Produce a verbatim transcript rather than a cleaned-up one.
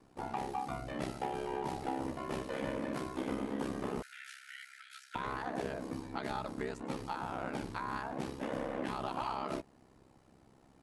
I got a fist of iron and I got a heart